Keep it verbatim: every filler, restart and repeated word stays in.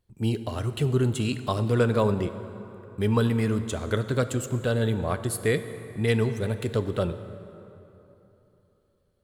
మీ ఆరోగ్యం గురించి ఆందోళనగా ఉంది. మిమ్మల్ని మీరు జాగ్రత్తగా చూసుకుంటానని మాటిస్తే నేను వెనక్కి తగ్గుతాను.